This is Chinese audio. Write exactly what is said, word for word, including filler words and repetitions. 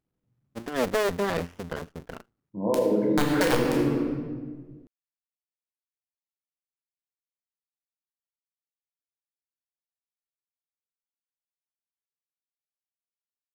对对对，是的，是的。哦，